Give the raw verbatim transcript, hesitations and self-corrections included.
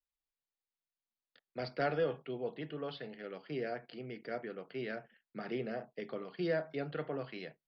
Más tarde obtuvo títulos en Geología, Química, Biología marina, Ecología y Antropología.